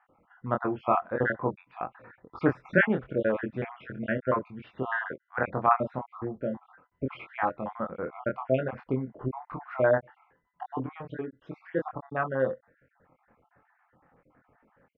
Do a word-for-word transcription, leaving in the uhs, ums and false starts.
Mateusza Rakowicza. Przestrzenie, które dzieją się w Minecraft, oczywiście ratowane są żółtym światem, ratowane w tym kluczu, że powodują, że przez chwilę zapominamy